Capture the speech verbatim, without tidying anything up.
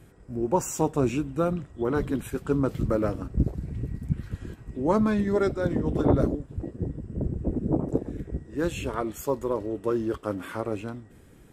مبسطة جدا ولكن في قمة البلاغة. ومن يرد أن يضله يجعل صدره ضيقا حرجا